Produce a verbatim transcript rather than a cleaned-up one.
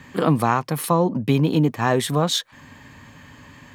een waterval binnen in het huis was,